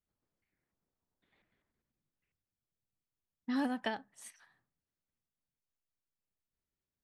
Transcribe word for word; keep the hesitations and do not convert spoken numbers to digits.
あ、なんか、